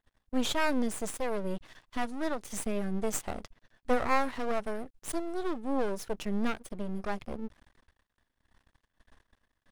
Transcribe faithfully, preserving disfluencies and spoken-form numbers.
We shall necessarily have little to say on this head. There are, however, some little rules which are not to be neglected.